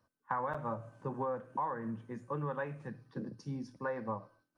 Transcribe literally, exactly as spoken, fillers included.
However, the word "orange" is unrelated to the tea's flavor.